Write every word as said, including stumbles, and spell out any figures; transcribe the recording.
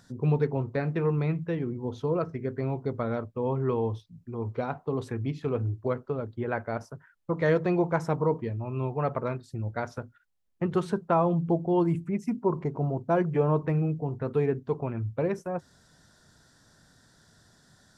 Como te conté anteriormente, yo vivo solo, así que tengo que pagar todos los, los gastos, los servicios, los impuestos de aquí de la casa, porque ya yo tengo casa propia, no, no con apartamento, sino casa. Entonces estaba un poco difícil porque como tal yo no tengo un contrato directo con empresas